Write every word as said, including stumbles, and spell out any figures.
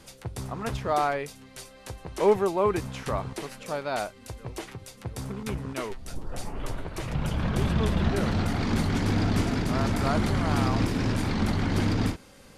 I'm gonna try overloaded truck. Let's try that. Nope. What do you mean nope? What are you supposed to do? I'm driving around.